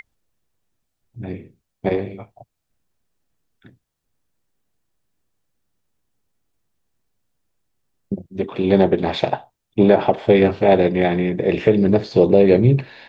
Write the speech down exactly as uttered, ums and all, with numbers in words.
ايوه ايوه. دي كلنا بنعشقها. لا حرفيا فعلا يعني الفيلم نفسه والله جميل.